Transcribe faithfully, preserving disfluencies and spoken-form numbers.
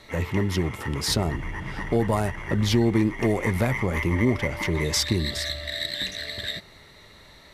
they can absorb from the sun, or by absorbing or evaporating water through their skins.